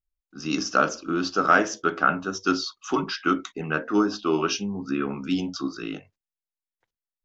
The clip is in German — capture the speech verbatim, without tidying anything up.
Sie ist als Österreichs bekanntestes Fundstück im Naturhistorischen Museum Wien zu sehen.